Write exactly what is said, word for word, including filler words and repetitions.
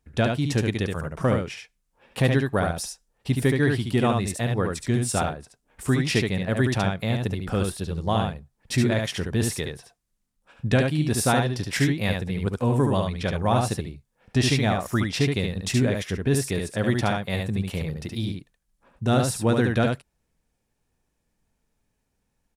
Ducky took a different approach. Kendrick raps. He figured he'd get on these N-words good sides. Free chicken every time Anthony posted a line. Two extra biscuits. Ducky decided to treat Anthony with overwhelming generosity, dishing out free chicken and two extra biscuits every time Anthony came in to eat. Thus, whether Ducky